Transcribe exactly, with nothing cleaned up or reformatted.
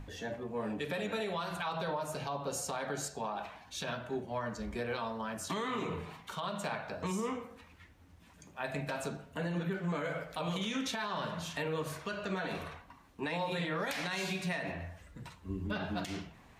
Shampoo horn. If anybody wants out there wants to help us cyber squat shampoo horns and get it online streaming, mm. contact us. Mm-hmm. I think that's a and then we can promote it. A huge challenge, and we'll split the money. ninety, well, you're rich. ninety ten.